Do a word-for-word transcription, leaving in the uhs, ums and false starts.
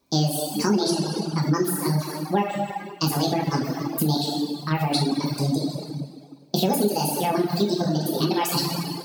is the culmination of months of work as a labor of love to make our version of D and D. If you're listening to this, you're one of the few people who made it to the end of our session.